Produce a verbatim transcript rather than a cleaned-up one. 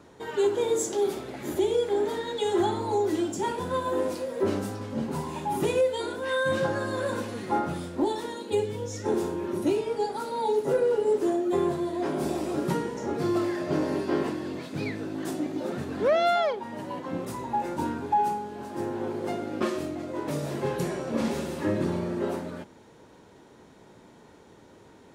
You kiss me, fever, and you hold me tight. Fever, when you kiss me, fever all through the night. Woo!